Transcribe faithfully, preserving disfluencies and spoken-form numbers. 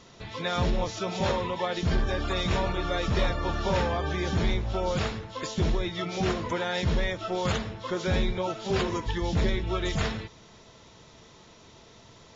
Now I want some more. Nobody put that thing on me like that before. I be a fiend for it. It's the way you move, but I ain't paying for it, cause I ain't no fool. If you okay with it,